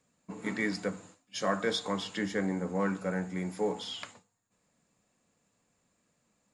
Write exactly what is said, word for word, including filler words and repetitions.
It is the shortest constitution in the world currently in force.